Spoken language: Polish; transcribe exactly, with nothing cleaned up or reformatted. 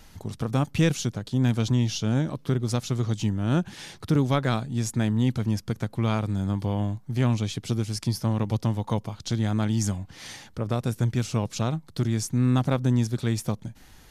kurs, prawda? Pierwszy taki, najważniejszy, od którego zawsze wychodzimy, który, uwaga, jest najmniej pewnie spektakularny, no bo wiąże się przede wszystkim z tą robotą w okopach, czyli analizą, prawda? To jest ten pierwszy obszar, który jest naprawdę niezwykle istotny.